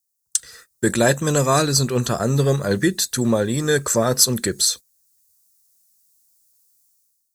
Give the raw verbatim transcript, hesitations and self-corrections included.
Begleitminerale sind unter anderem Albit, Turmaline, Quarz und Gips.